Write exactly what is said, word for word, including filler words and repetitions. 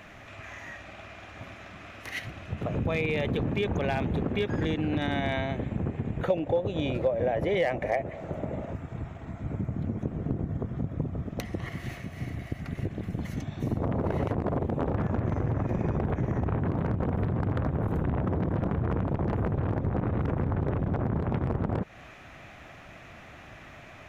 phải quay trực tiếp và làm trực tiếp lên, không có cái gì gọi là dễ dàng cả.